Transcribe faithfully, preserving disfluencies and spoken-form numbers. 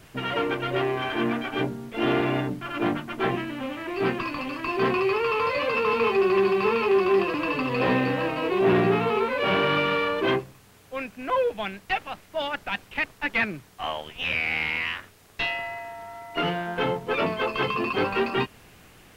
And no one ever saw that cat again. Oh, yeah.